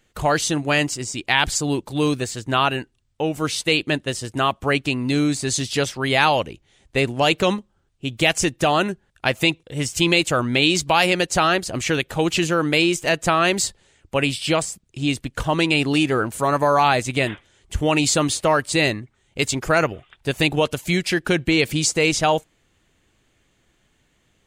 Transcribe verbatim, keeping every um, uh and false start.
Carson Wentz is the absolute glue. This is not an overstatement. This is not breaking news. This is just reality. They like him. He gets it done. I think his teammates are amazed by him at times. I'm sure the coaches are amazed at times. But he's just, he is becoming a leader in front of our eyes. Again, twenty-some starts in. It's incredible to think what the future could be if he stays healthy.